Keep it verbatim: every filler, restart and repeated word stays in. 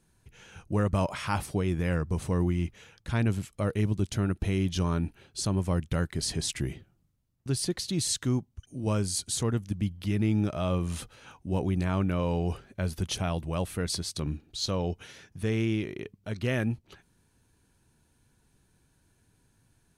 We're about halfway there before we kind of are able to turn a page on some of our darkest history. The sixties scoop was sort of the beginning of what we now know as the child welfare system. So they, again,